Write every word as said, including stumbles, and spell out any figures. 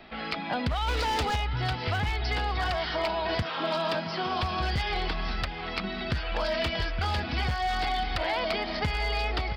I'm on my way to find you a home for two lives. Where you go, dear, where this feeling is